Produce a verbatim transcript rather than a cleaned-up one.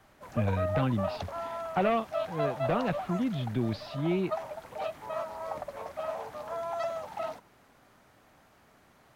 euh, dans l'émission. Alors, euh, dans la foulée du dossier